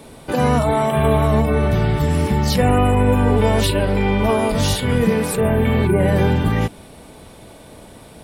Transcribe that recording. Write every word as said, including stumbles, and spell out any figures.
到教我什么是尊严。